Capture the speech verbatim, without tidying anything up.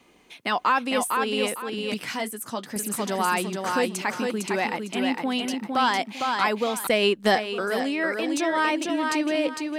Now, obviously, now, obviously because it's called Christmas in July, you could technically do it at any point, but I will say the earlier in July that you do it,